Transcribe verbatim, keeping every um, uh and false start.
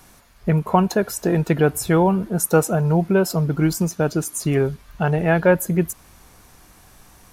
Im Kontext der Integration ist das ein nobles und begrüßenswertes Ziel, eine ehrgeizige